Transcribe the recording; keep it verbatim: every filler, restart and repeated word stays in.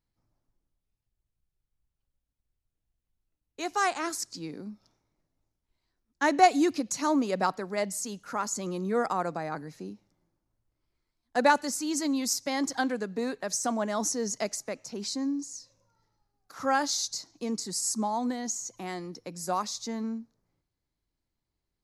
If I asked you, I bet you could tell me about the Red Sea crossing in your autobiography, about the season you spent under the boot of someone else's expectations, crushed into smallness and exhaustion.